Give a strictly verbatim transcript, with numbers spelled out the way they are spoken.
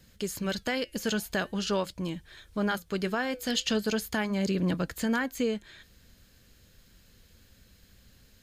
Кількість смертей зросте у жовтні. Вона сподівається, що зростання рівня вакцинації